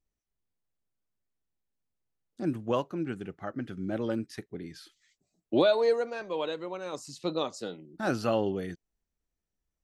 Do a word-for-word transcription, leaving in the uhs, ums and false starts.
And welcome to the Department of Metal Antiquities, where we remember what everyone else has forgotten. As always.